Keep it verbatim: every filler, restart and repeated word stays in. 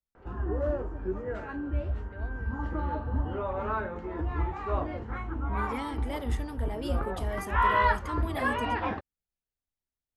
Mirá, claro, yo nunca la había escuchado esa, pero están buenas de este tipo.